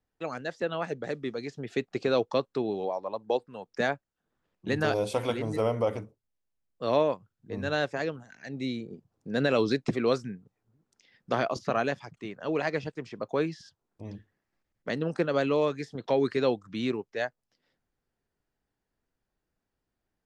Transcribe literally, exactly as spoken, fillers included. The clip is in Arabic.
عن نفسي انا واحد بحب يبقى جسمي فت كده وقط وعضلات بطن وبتاع. لان انت شكلك من لان زمان بقى كده. اه لان مم. انا في حاجه من عندي، ان انا لو زدت في الوزن ده هيأثر عليا في حاجتين. اول حاجه شكلي مش هيبقى كويس، مم. مع اني ممكن ابقى اللي هو جسمي قوي كده وكبير وبتاع.